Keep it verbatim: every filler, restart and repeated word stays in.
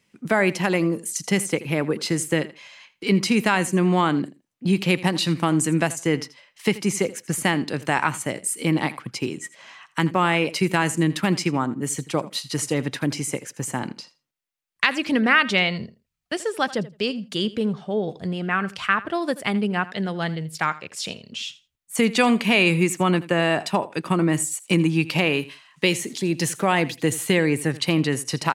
very telling statistic here, which is that in two thousand one, U K pension funds invested fifty-six percent of their assets in equities. And by two thousand twenty-one, this had dropped to just over twenty-six percent. As you can imagine, this has left a big gaping hole in the amount of capital that's ending up in the London Stock Exchange. So John Kay, who's one of the top economists in the U K, basically described this series of changes to tax